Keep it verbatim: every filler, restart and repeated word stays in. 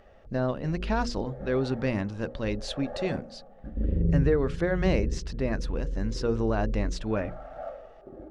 Now in the castle there was a band that played sweet tunes, and there were fair maids to dance with, and so the lad danced away.